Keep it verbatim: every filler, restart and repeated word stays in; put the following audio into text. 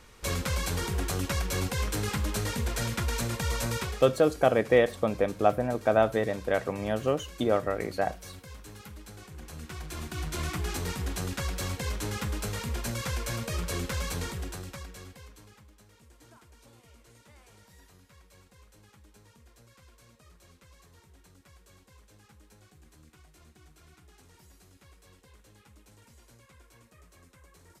Tots els carreters contemplaven el cadàver entre rumiosos i horroritzats.